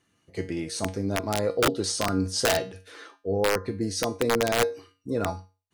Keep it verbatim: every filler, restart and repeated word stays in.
It could be something that my oldest son said, or it could be something that, you know,